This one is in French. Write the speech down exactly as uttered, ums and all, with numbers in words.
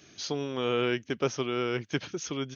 Son, euh, que t'es pas sur le, que t'es pas sur le